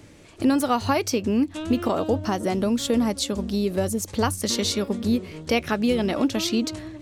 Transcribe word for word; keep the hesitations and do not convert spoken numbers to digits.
In unserer heutigen Mikro-Europa-Sendung Schönheitschirurgie versus plastische Chirurgie, der gravierende Unterschied,